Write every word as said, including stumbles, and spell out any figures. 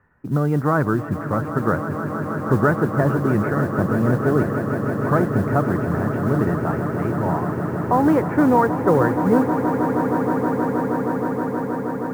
eight million drivers who trust Progressive. Progressive Casualty Insurance Company and affiliates. Price and coverage match limited by state law. Only at True North stores. New